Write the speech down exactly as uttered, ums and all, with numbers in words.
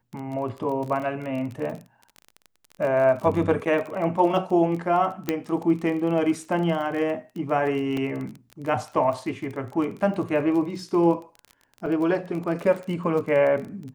molto banalmente, eh, proprio perché è un po' una conca dentro cui tendono a ristagnare i vari gas tossici, per cui tanto che avevo visto, avevo letto in qualche articolo che